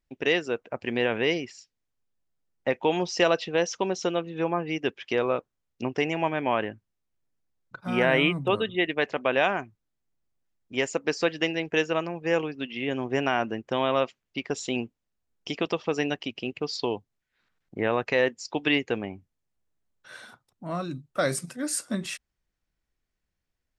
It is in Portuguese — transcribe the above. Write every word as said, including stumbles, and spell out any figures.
empresa a primeira vez, é como se ela tivesse começando a viver uma vida, porque ela não tem nenhuma memória. E aí, todo Caramba. dia ele vai trabalhar e essa pessoa de dentro da empresa, ela não vê a luz do dia, não vê nada. Então ela fica assim, o que que eu tô fazendo aqui? Quem que eu sou? E ela quer descobrir também. Olha, parece interessante.